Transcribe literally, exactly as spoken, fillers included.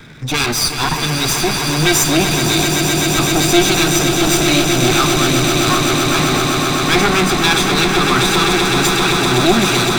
Jess, often misleadingly, of precision and simplicity in the outlining of corporate measurement. Measurements of national income are subject to this type of illusion